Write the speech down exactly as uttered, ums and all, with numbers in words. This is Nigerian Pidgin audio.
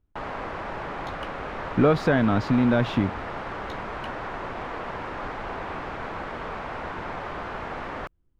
Left side na cylinder shape.